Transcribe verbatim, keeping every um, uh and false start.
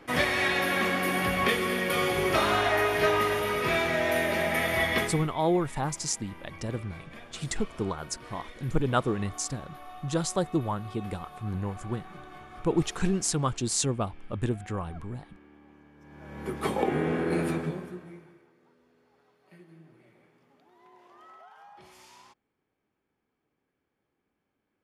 So when all were fast asleep at dead of night, he took the lad's cloth and put another in its stead, just like the one he had got from the north wind, but which couldn't so much as serve up a bit of dry bread. The cold never bothered me anyway.